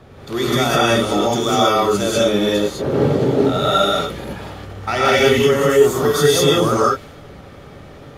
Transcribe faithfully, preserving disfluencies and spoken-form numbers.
Three times for two hours and seven minutes. Uh, I gotta get ready for Christian work.